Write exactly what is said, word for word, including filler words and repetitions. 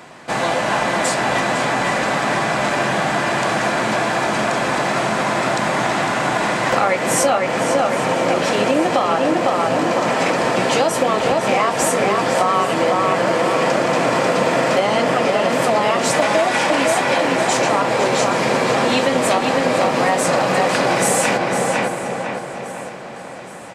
Alright, so, so, I'm heating the bottom, the bottom. You just want the absolute bottom in there. Then I'm going to flash the whole piece in each truck, which evens up, evens up the rest of the piece.